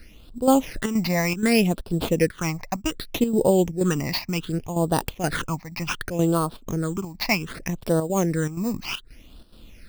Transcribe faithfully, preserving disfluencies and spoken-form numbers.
Bluff and Jerry may have considered Frank a bit too old-womanish, making all that fuss over just going off on a little chase after a wandering moose.